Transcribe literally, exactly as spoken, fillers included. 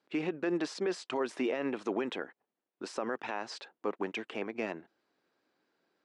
He had been dismissed towards the end of the winter. The summer passed, but winter came again.